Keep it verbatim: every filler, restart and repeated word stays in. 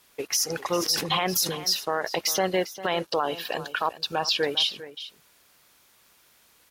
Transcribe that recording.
includes enhancements for extended plant life and crop maturation.